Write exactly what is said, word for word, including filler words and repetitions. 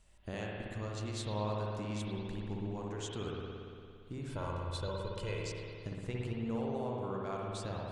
And because he saw that these were people who understood, he found himself encased and thinking no longer about himself,